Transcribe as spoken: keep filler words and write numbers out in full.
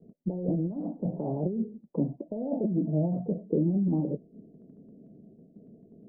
By in nachtsafari komt ôf yn 'e hêchte stean mei de